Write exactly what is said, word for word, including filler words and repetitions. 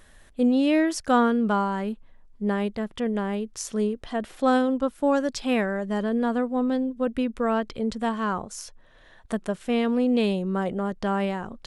In years gone by, night after night sleep had flown before the terror that another woman would be brought into the house, that the family name might not die out.